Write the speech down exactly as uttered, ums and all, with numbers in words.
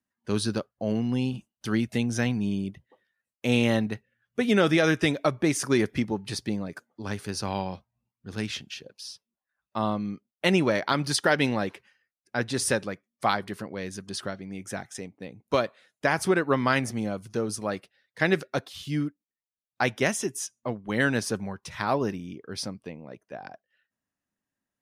Those are the only three things I need. And, but you know, the other thing of basically of people just being like, life is all relationships. Um, anyway, I'm describing like, I just said like five different ways of describing the exact same thing, but that's what it reminds me of. Those like kind of acute, I guess it's awareness of mortality or something like that.